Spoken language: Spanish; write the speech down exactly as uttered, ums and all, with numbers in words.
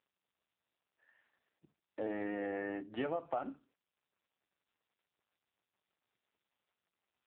Eh, ¿Lleva pan?